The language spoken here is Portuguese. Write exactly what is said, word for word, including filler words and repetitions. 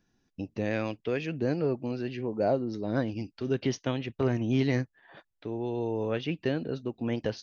Então, estou ajudando alguns advogados lá em toda a questão de planilha, estou ajeitando as documentações